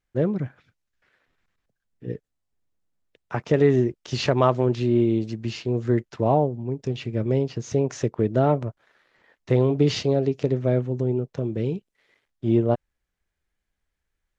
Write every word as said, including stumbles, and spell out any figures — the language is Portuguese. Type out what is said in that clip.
Lembra? É, aquele que chamavam de, de bichinho virtual, muito antigamente, assim, que você cuidava. Tem um bichinho ali que ele vai evoluindo também. E lá